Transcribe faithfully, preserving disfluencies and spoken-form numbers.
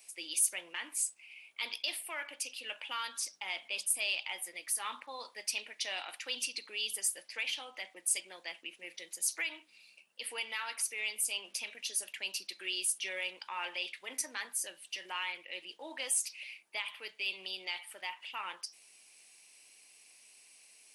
the spring months. And if for a particular plant, uh, let's say as an example, the temperature of twenty degrees is the threshold that would signal that we've moved into spring, if we're now experiencing temperatures of twenty degrees during our late winter months of July and early August, that would then mean that for that plant,